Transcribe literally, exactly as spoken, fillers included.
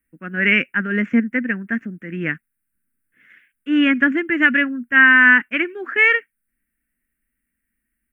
Cuando eres adolescente preguntas tonterías. Y entonces empieza a preguntar, ¿eres mujer?